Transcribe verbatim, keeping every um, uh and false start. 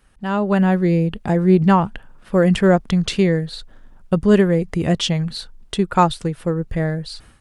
Now when I read, I read not, for interrupting tears obliterate the etchings, too costly for repairs.